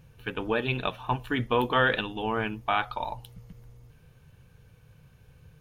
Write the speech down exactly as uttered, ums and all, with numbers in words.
for the wedding of Humphrey Bogart and Lauren Bacall.